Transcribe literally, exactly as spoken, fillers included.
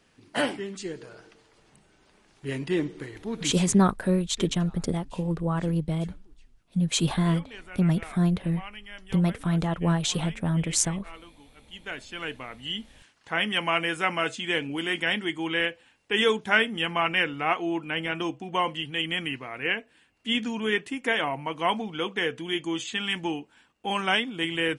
She has not courage to jump into that cold, watery bed. And if she had, they might find her. They might find out why she had drowned herself. Online